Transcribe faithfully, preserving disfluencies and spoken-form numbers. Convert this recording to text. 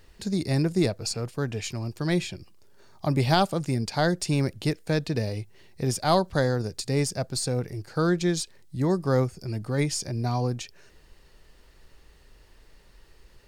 to the end of the episode for additional information. On behalf of the entire team at Get Fed Today, it is our prayer that today's episode encourages your growth in the grace and knowledge